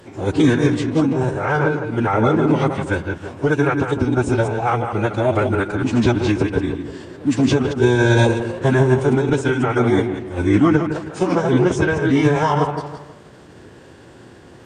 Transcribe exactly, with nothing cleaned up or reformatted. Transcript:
كاين هنا جدا عامل من عوامل محفزه، ولكن اعتقد المساله اعمق من هكا وابعد من هكا، مش مجرد جائزه كبيره، مش مجرد انا فهم المساله المعنويه هذه الاولى، ثم المساله اللي هي اعمق